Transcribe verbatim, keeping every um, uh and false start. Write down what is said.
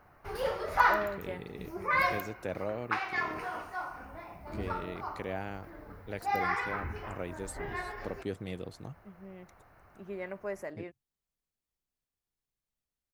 que, que es de terror y que, que crea la experiencia a raíz de sus propios miedos, ¿no? Ujú. Y que ya no puede salir.